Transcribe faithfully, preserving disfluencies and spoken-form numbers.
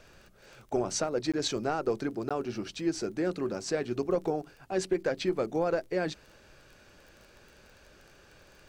Com a sala direcionada ao Tribunal de Justiça dentro da sede do Procon, a expectativa agora é a